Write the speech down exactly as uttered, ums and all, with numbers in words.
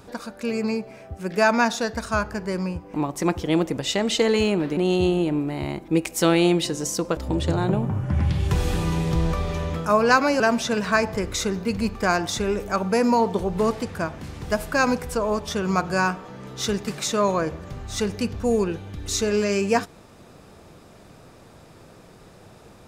השטח הקליני וגם מהשטח האקדמי. המרצים מכירים אותי בשם שלי, מדיני, הם מקצועיים, שזה סופר תחום שלנו. העולם העולם של הייטק, של דיגיטל, של הרבה מאוד רובוטיקה, דווקא המקצועות של מגע, של תקשורת, של טיפול, של יחד.